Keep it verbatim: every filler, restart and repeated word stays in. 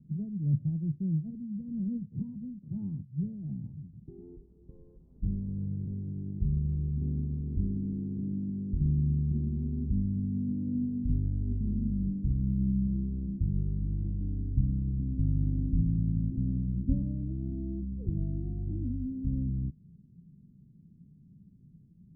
Ready, let's have her sing Eddie Yamaha's Cabin Crop, yeah.